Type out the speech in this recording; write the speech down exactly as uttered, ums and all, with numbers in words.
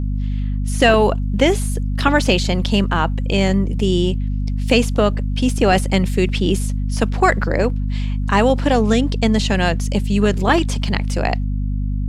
So this conversation came up in the Facebook P C O S and Food Peace support group. I will put a link in the show notes if you would like to connect to it.